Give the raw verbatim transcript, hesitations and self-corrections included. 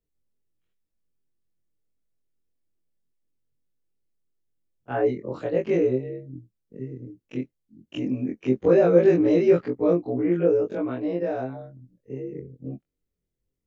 Ay, ojalá que, eh, que, que, que pueda haber medios que puedan cubrirlo de otra manera. eh,